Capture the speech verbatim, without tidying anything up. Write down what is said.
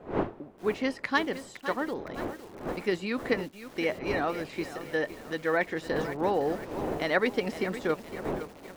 which is kind of startling, because you can, the you know, she said the the director says roll, and everything seems to have